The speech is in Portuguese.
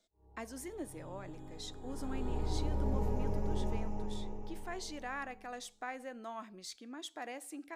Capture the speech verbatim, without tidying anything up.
As usinas eólicas usam a energia do movimento dos ventos, que faz girar aquelas pás enormes que mais parecem